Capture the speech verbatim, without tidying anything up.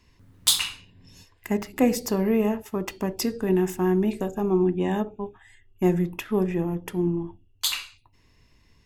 Katika historia, Fort Portico inafahamika kama mojawapo ya vituo vya watumwa.